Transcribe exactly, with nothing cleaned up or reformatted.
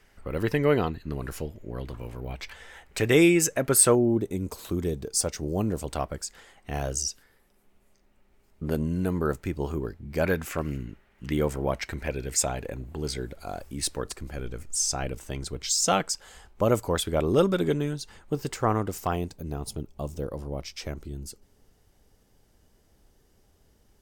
about everything going on in the wonderful world of Overwatch. Today's episode included such wonderful topics as the number of people who were gutted from the Overwatch competitive side and Blizzard uh, esports competitive side of things, which sucks. But of course, we got a little bit of good news with the Toronto Defiant announcement of their Overwatch champions.